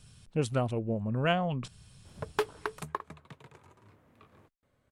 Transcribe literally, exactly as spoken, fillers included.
There's not a woman around.